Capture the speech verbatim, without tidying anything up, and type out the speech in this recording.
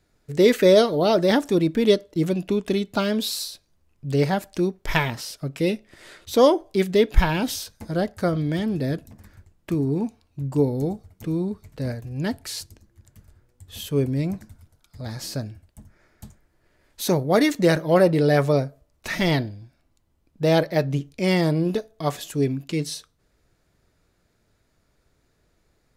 If they fail, well, they have to repeat it even two, three times. They have to pass, okay? So if they pass, recommended to go to the next swimming lesson. So what if they're already level ten? They're at the end of Swim Kids.